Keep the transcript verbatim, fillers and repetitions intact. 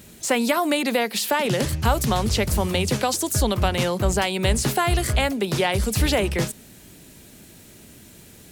Zijn jouw medewerkers veilig? Houtman checkt van meterkast tot zonnepaneel. Dan zijn je mensen veilig en ben jij goed verzekerd.